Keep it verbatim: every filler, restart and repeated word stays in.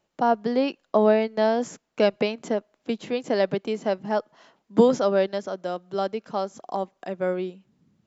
Public awareness campaigns have, featuring celebrities have helped boost awareness of the bloody cost of ivory